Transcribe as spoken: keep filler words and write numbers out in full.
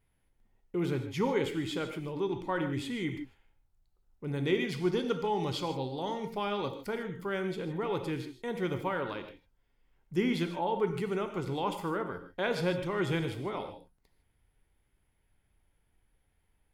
It was a joyous reception the little party received when the natives within the boma saw the long file of fettered friends and relatives enter the firelight. These had all been given up as lost forever, as had Tarzan as well.